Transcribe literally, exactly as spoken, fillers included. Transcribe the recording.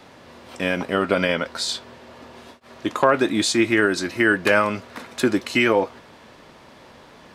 and aerodynamics. The card that you see here is adhered down to the keel